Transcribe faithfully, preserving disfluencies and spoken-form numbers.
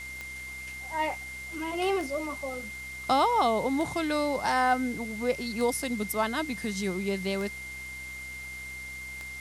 I, my name is Umakholo. Oh, Umakholo, um, you're also in Botswana because you, you're there with